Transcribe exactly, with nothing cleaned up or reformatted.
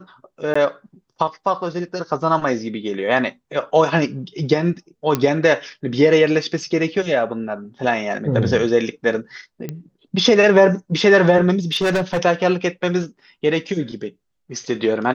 e, farklı farklı özellikleri kazanamayız gibi geliyor. Yani e, o hani gen o gende bir yere yerleşmesi gerekiyor ya bunların falan yani. Mesela Hmm. özelliklerin bir şeyler ver bir şeyler vermemiz, bir şeylerden fedakarlık etmemiz gerekiyor gibi hissediyorum.